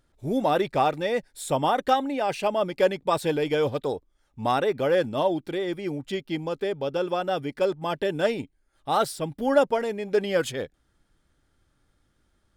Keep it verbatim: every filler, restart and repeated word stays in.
હું મારી કારને સમારકામની આશામાં મિકેનિક પાસે લઈ ગયો હતો, મારે ગળે ન ઉતરે એવી ઊંચી કિંમતે બદલવાના વિકલ્પ માટે નહીં! આ સંપૂર્ણપણે નિંદનીય છે.